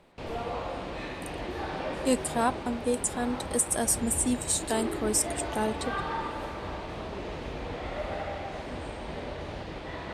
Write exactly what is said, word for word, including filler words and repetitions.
Ihr Grab am Wegrand ist als massives Steinkreuz gestaltet.